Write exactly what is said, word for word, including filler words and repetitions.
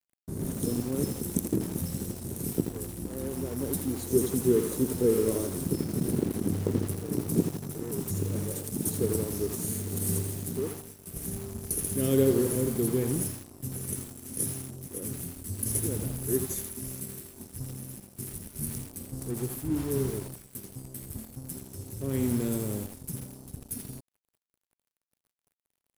That might be switch into a two-player rod. Now that we're out of the wind, yeah, that hurts. There's a few more fine uh,